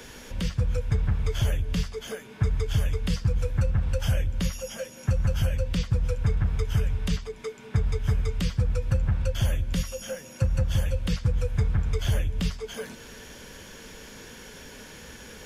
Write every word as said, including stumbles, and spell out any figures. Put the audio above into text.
Hey, hey, hey, hey, hey, hey, hey, hey, hey, hey, hey.